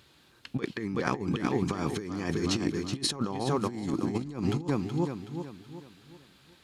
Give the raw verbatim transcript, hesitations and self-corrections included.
Bệnh tình đã ổn định và về nhà điều trị. Sau đó, sau đó vì uống nhầm thuốc nhầm thuốc